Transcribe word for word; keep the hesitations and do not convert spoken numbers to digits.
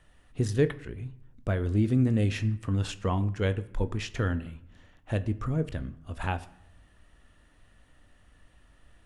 His victory, by relieving the nation from the strong dread of popish tyranny, had deprived him of half